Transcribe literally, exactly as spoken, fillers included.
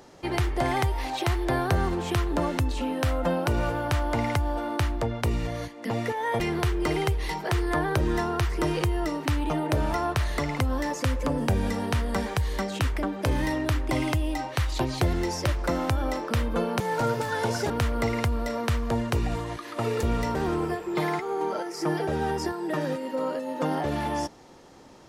giữa dòng đời vội vã.